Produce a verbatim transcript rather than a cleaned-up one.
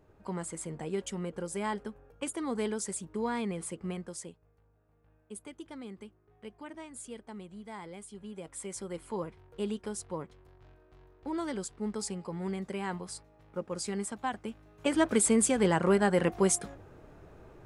coma sesenta y ocho metros de alto, este modelo se sitúa en el segmento C. Estéticamente, recuerda en cierta medida al S U V de acceso de Ford, el EcoSport. Uno de los puntos en común entre ambos, proporciones aparte, es la presencia de la rueda de repuesto.